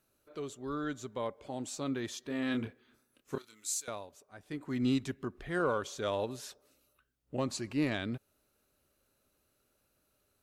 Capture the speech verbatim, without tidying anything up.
Those words about Palm Sunday stand for themselves. I think we need to prepare ourselves once again